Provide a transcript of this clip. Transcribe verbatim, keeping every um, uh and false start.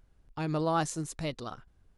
I'm a licensed peddler.